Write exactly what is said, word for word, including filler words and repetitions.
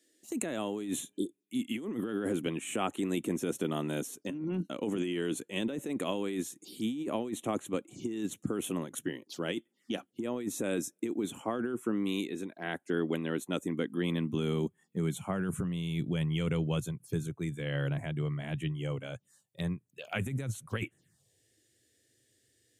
I think I always, Ewan McGregor has been shockingly consistent on this and, mm-hmm. uh, over the years. And I think always, he always talks about his personal experience, right? Yeah. He always says, it was harder for me as an actor when there was nothing but green and blue. It was harder for me when Yoda wasn't physically there and I had to imagine Yoda. And I think that's great.